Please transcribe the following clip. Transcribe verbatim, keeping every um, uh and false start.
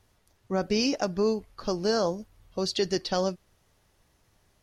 Rabi Abu Khalil hosted the television